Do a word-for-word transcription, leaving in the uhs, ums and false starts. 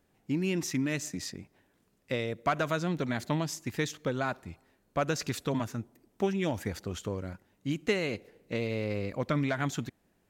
είναι η ενσυναίσθηση. Ε, πάντα βάζαμε τον εαυτό μας στη θέση του πελάτη. Πάντα σκεφτόμασταν πώς νιώθει αυτός τώρα. Είτε ε, όταν μιλάγαμε στο